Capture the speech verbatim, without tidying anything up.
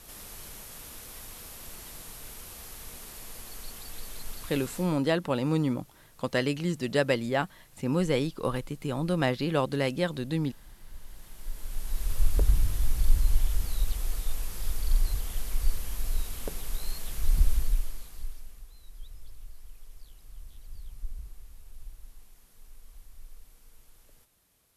Après le Fonds mondial pour les monuments. Quant à l'église de Jabalia, ses mosaïques auraient été endommagées lors de la guerre de deux mille.